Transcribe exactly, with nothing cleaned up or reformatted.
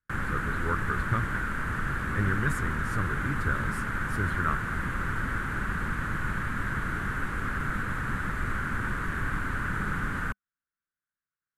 of his work for his company, and you're missing some of the details since you're not.